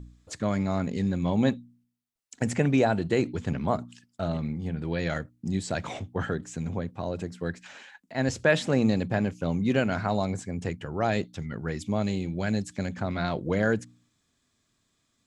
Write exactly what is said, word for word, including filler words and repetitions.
what's going on in the moment, it's going to be out of date within a month. Um, you know, the way our news cycle works and the way politics works. And especially in independent film, you don't know how long it's going to take to write, to raise money, when it's going to come out, where it's